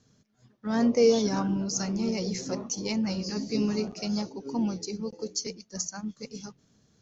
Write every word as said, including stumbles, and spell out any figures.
RwandAir yamuzanye yayifatiye Nairobi muri Kenya kuko mu gihugu cye idasanzwe ihaba